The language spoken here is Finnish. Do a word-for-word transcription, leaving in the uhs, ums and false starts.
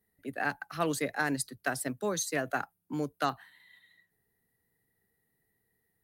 niitä halusi äänestyttää sen pois sieltä, mutta